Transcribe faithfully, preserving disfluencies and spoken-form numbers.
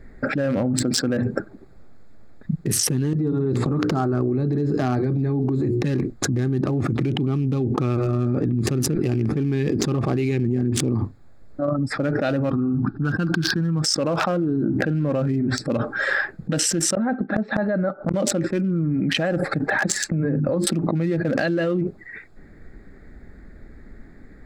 افلام او مسلسلات. السنه دي انا اتفرجت على ولاد رزق، عجبني قوي الجزء الثالث، جامد قوي، فكرته جامده، والمسلسل يعني الفيلم اتصرف عليه جامد يعني بصراحه. اه انا اتفرجت عليه برضه، كنت دخلت السينما الصراحة، الفيلم رهيب الصراحة. بس الصراحة كنت حاسس حاجة نا- ناقصة الفيلم، مش عارف، كنت حاسس ان عنصر الكوميديا كان قل قوي.